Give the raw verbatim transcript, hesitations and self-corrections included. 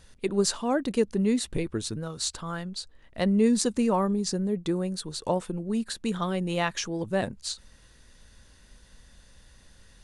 It was hard to get the newspapers in those times, and news of the armies and their doings was often weeks behind the actual events.